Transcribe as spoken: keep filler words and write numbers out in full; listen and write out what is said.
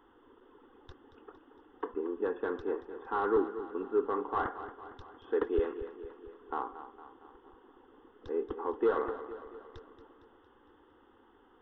点一下相片，插入文字方块，水平啊，哎，跑掉了。